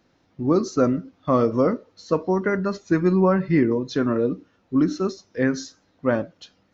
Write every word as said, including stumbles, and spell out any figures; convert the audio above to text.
Wilson, however, supported the Civil War hero General Ulysses S. Grant.